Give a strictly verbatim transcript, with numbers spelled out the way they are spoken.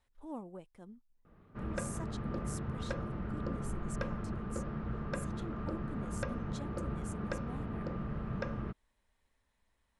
Poor Wickham! There was such an expression of goodness in his countenance, such an openness and gentleness in his manner.